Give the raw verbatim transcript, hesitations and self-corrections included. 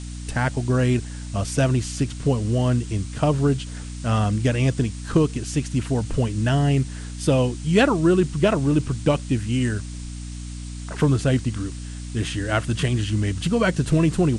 tackle grade, uh, seventy-six point one in coverage. Um, you got Anthony Cook at sixty-four point nine. So you had a really got a really productive year from the safety group this year after the changes you made. But you go back to twenty twenty-one.